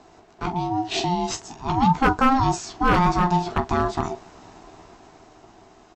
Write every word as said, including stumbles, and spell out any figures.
I mean, she's, I mean, her goal is 未来上帝就把它掉出来。